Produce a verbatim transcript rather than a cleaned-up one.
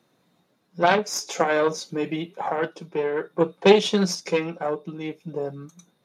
Life's trials may be hard to bear, but patience can outlive them.